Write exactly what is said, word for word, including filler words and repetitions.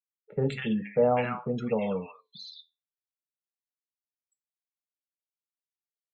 Kirsty found twenty dollars.